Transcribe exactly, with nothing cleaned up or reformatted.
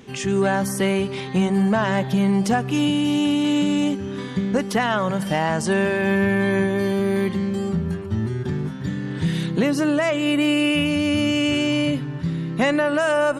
True, I'll say, in my Kentucky, the town of Hazard, lives a lady, and I love